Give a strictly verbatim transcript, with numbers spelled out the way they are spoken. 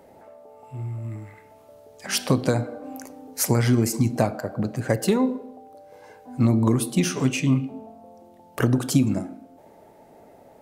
что-то сложилось не так, как бы ты хотел, но грустишь очень продуктивно.